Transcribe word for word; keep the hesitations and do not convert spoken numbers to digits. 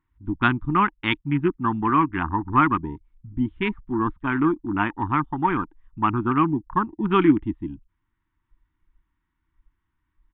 দোকানখনৰ এক নিযুত নম্বৰৰ গ্ৰাহক হোৱাৰ বাবে বিশেষ পুৰস্কাৰ লৈ ওলাই অহাৰ সময়ত মানুহজনৰ মুখখন উজলি উঠিছিল।